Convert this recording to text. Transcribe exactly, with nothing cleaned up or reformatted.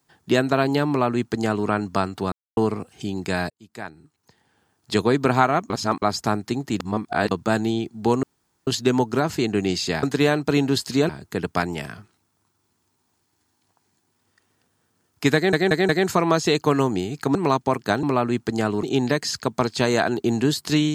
di antaranya melalui penyaluran bantuan telur hingga ikan. Jokowi berharap masalah stunting tidak membebani bonus demografi Indonesia, Kementerian Perindustrian ke depannya. Kita ke informasi ekonomi, Kementerian melaporkan melalui penyaluran indeks kepercayaan industri